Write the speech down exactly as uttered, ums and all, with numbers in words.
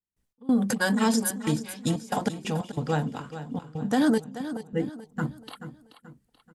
嗯，可能他是自己营销的一种手段吧。嗯，但是呢，但是呢，